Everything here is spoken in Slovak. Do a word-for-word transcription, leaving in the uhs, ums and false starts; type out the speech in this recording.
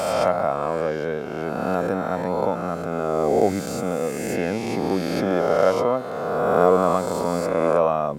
logické, logické pracovať. Národná banka Slovenska vydala